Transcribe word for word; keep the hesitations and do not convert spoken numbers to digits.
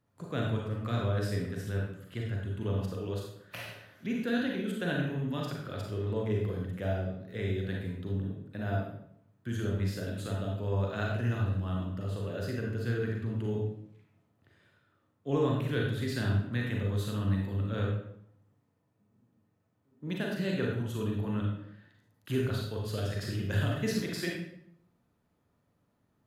koko ajan koittanut kaivaa esiin, että se kieltäytyy tulemasta ulos. Liittyy jotenkin just tähän niin vastakkaistelun logiikoihin, mitkä ei jotenkin tunnu enää pysyä missään, niin sanotaanko reaalimaailman tasolla. Ja siitä, että se jotenkin tuntuu olevan kirjoitettu sisään, melkeinpä voisi sanoa, niin kuin, ö, mitä Hegel kutsuu niin kuin kirkasotsaiseksi liberalismiksi.